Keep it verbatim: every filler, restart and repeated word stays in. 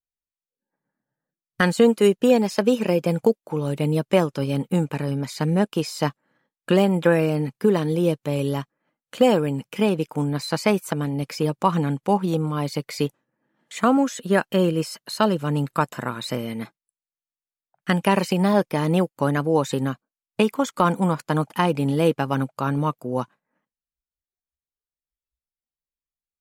Hän syntyi pienessä vihreiden kukkuloiden ja peltojen ympäröimässä mökissä Glendraen kylän liepeillä Claren kreivikunnassa seitsemänneksi ja pahnan pohjimmaiseksi Shamus ja Eilis Sullivanin katraaseen. Hän kärsi nälkää niukkoina vuosina, ei koskaan unohtanut äidin leipävanukkaan makua